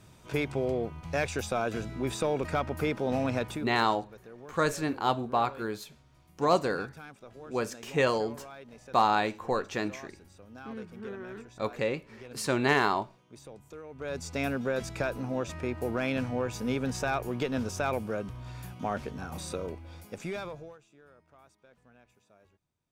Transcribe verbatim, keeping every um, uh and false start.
People, exercisers, we've sold a couple people and only had two. Now, President Abu Bakr's brother was killed by court gentry. Mm-hmm. Okay, so now we sold thoroughbreds, standardbreds, cutting horse people, reining horse, and even saddle. We're getting into the saddlebred market now. So if you have a horse, you're a prospect for an exerciser.